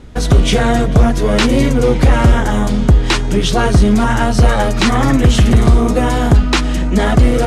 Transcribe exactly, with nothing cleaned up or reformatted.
Скучаю по твоим рукам. Пришла зима, а за окном лишь вьюга. Набираю